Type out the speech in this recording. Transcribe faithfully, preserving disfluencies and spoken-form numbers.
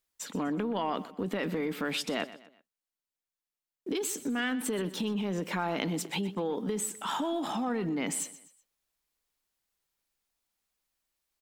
learn to walk with that very first step. This mindset of King Hezekiah and his people, this wholeheartedness,